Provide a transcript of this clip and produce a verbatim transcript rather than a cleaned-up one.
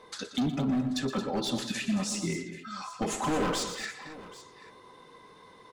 the implementer, but also of the financier. Of course,